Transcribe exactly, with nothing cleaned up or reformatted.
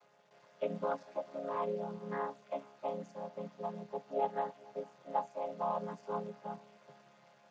El bosque primario más extenso del planeta Tierra es la selva amazónica.